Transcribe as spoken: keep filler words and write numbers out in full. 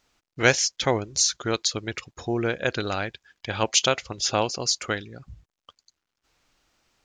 West Torrens gehört zur Metropole Adelaide, der Hauptstadt von South Australia.